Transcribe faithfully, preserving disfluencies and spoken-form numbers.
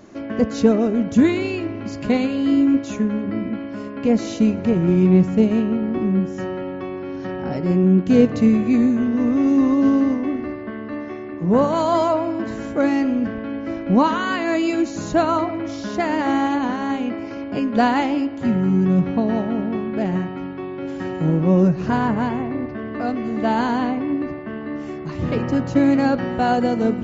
that your dreams came true. Guess she gave you things I didn't give to you. Old friend, why are you so shy? Ain't like you to hold back or hide from the light. I hate to turn up out of the